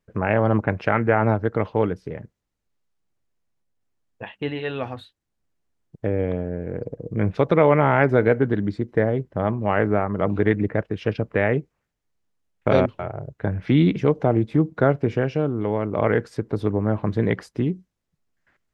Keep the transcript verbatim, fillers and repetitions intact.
معايا وانا ما كانش عندي عنها فكرة خالص يعني. احكي لي ايه اللي حصل. آه، من فترة وانا عايز اجدد البي سي بتاعي، تمام، وعايز اعمل ابجريد لكارت الشاشة بتاعي. حلو. فكان في شفت على اليوتيوب كارت شاشة اللي هو ال ار اكس ستة سبعمية وخمسين اكس تي.